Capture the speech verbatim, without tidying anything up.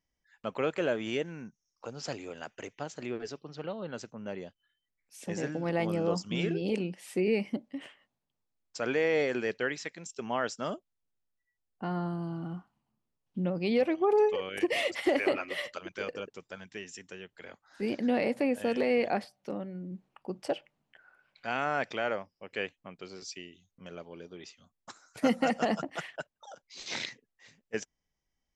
Me acuerdo que la vi en... ¿Cuándo salió? ¿En la prepa salió eso, Consuelo, o en la secundaria? ¿Es Salió como el el, como año el dos dos mil? mil sí. Sale el de thirty Seconds to Mars, ¿no? Ah, no que yo No, recuerde. estoy, estoy hablando totalmente de otra, totalmente distinta, yo creo. Sí, no, esta que sale Eh, Ashton Kutcher. ah, claro, ok. Entonces sí, me la volé durísimo. Es